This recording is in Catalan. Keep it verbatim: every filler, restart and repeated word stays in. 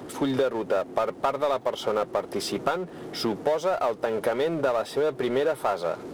full de ruta per part de la persona participant suposa el tancament de la seva primera fase.